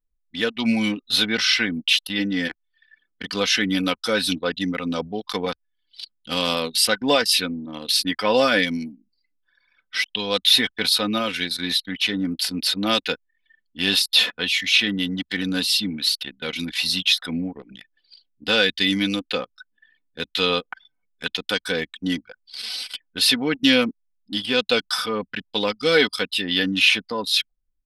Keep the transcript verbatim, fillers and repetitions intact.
Я думаю, завершим чтение «Приглашение на казнь» Владимира Набокова. Согласен с Николаем, что от всех персонажей, за исключением Цинцинната, есть ощущение непереносимости даже на физическом уровне. Да, это именно так. Это, это такая книга. Сегодня я так предполагаю, хотя я не считался